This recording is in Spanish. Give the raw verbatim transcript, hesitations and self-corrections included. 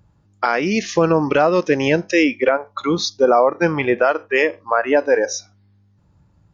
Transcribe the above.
Ahí fue nombrado teniente y Gran Cruz de la Orden Militar de María Teresa.